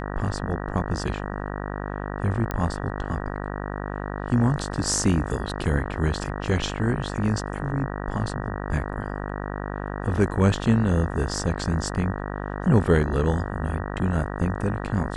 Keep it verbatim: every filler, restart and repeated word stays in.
possible proposition, every possible topic. He wants to see those characteristic gestures against every possible background. Of the question of the sex instinct, I know very little, and I do not think that it counts